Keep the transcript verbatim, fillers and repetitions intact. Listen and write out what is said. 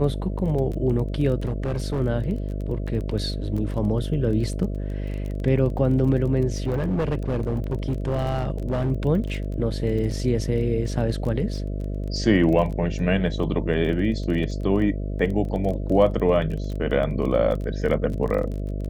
Conozco como uno que otro personaje, porque pues es muy famoso y lo he visto, pero cuando me lo mencionan me recuerda un poquito a One Punch, no sé si ese sabes cuál es. Sí, One Punch Man es otro que he visto y estoy, tengo como cuatro años esperando la tercera temporada.